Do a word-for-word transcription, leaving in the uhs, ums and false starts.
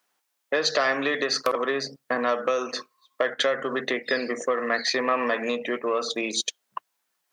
His timely discoveries enabled spectra to be taken before maximum magnitude was reached.